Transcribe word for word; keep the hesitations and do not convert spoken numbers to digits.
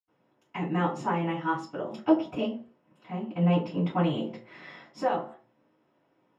at Mount Sinai Hospital. Okay. Okay, in nineteen twenty-eight. So,